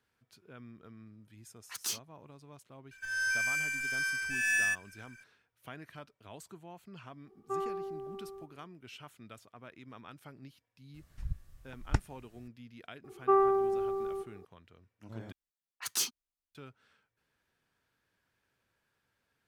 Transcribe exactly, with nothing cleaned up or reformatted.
ähm, ähm, wie hieß das, Server oder sowas, glaube ich. Da waren halt diese ganzen Tools da und sie haben Final Cut rausgeworfen, haben sicherlich ein gutes Programm geschaffen, das aber eben am Anfang nicht die ähm, Anforderungen, die die alten Final Cut-User hatten, erfüllen konnte. Okay. Und